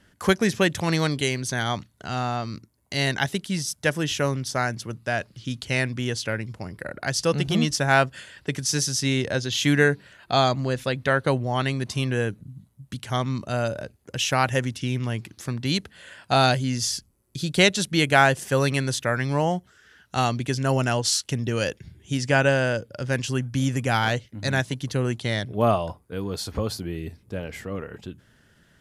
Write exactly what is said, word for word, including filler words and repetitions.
Quickley's played twenty-one games now, um, and I think he's definitely shown signs with that he can be a starting point guard. I still think mm-hmm. he needs to have the consistency as a shooter, um, with like Darko wanting the team to become a, a shot-heavy team like from deep. Uh, he's he can't just be a guy filling in the starting role um, because no one else can do it. He's got to eventually be the guy, mm-hmm. and I think he totally can. Well, it was supposed to be Dennis Schroeder to